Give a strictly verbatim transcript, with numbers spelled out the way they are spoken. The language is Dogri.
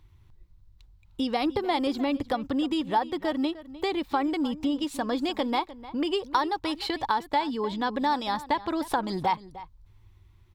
इवेंट मैनेजमैंट कंपनी दी रद्द करने ते रिफंड नीतियें गी समझने कन्नै मिगी अनअपेक्षत आस्तै योजना बनाने आस्तै भरोसा मिलदा ऐ।